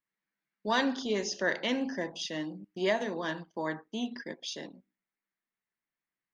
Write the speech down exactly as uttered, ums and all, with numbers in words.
One key is for encryption, the other one for decryption.